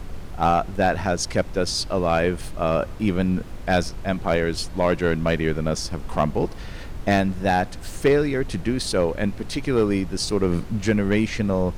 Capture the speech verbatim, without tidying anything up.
uh, that has kept us alive uh, even as empires larger and mightier than us have crumbled. And that failure to do so, and particularly the sort of generational